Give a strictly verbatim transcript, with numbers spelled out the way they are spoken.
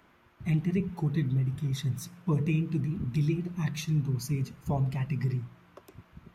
Enteric-coated medications pertain to the delayed-action dosage form category.